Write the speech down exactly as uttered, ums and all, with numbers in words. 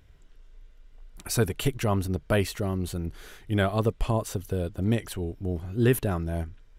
So the kick drums and the bass drums and, you know, other parts of the, the mix will, will live down there.